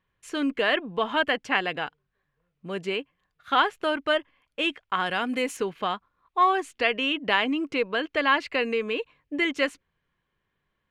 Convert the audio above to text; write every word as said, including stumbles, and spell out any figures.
سن کر بہت اچھا لگا! مجھے خاص طور پر ایک آرام دہ صوفہ اور اسٹڈی ڈائننگ ٹیبل تلاش کرنے میں دلچسپی